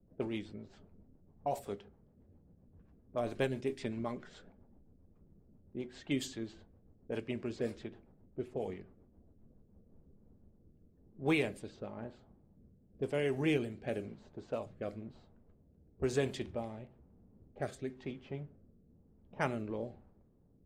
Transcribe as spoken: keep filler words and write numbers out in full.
the reasons offered by the Benedictine monks, the excuses that have been presented before you. We emphasise the very real impediments to self-governance presented by Catholic teaching, canon law,